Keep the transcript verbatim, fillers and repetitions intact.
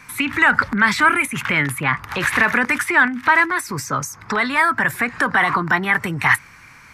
Ziploc Mayor Resistencia. Extra protección para más usos. Tu aliado perfecto para acompañarte en casa.